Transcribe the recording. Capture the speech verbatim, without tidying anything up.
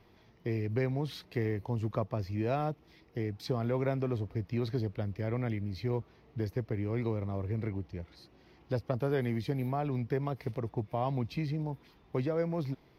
Eh, vemos que con su capacidad eh, se van logrando los objetivos que se plantearon al inicio de este periodo del gobernador Henry Gutiérrez. Las plantas de beneficio animal, un tema que preocupaba muchísimo, hoy ya vemos